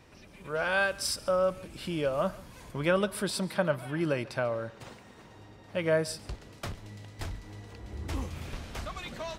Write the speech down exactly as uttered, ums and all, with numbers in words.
Rats up here. We gotta look for some kind of relay tower. Hey guys. Somebody call